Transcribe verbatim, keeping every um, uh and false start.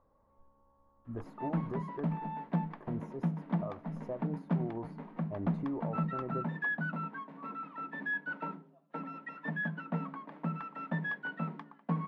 The school district consists of seven schools and two alternative